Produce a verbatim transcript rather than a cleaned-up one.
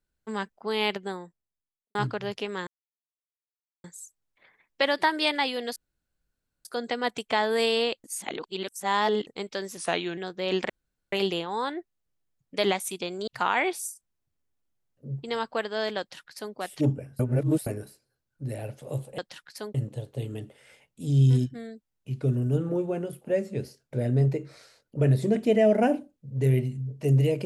No me acuerdo, no me acuerdo qué más. Pero también hay unos con temática de salud y sal. Entonces hay uno del Rey León, de la Sirenita, Cars, y no me acuerdo del otro, que son cuatro. Súper, sobre buenos de Art of Otro, que son. Entertainment y, Ujú. y con unos muy buenos precios. Realmente, bueno, si uno quiere ahorrar, debería- tendría que